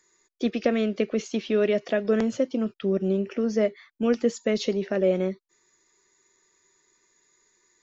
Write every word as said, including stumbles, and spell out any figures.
Tipicamente questi fiori attraggono insetti notturni, incluse molte specie di falene.